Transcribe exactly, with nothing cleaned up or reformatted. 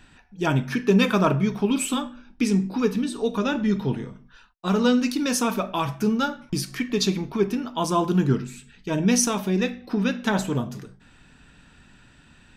Yani kütle ne kadar büyük olursa bizim kuvvetimiz o kadar büyük oluyor. Aralarındaki mesafe arttığında biz kütle çekim kuvvetinin azaldığını görürüz. Yani mesafe ile kuvvet ters orantılı.